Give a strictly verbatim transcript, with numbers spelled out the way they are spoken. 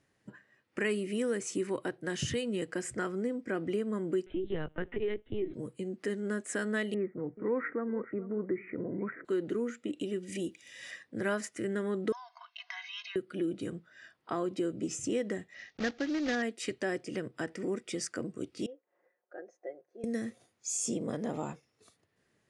проявилось его отношение к основным проблемам бытия, патриотизму, интернационализму, прошлому и будущему, мужской дружбе и любви, нравственному долгу и доверию к людям. Аудиобеседа напоминает читателям о творческом пути Константина Симонова.